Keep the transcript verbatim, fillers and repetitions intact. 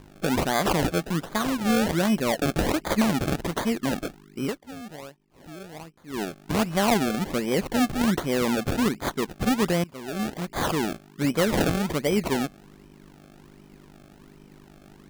Himself has lived five years younger with six months after treatment. Your Canvor C Y Q. Blood volume for instant wound care in the troops with Pivodan Balloon X two. Reduce the means of aging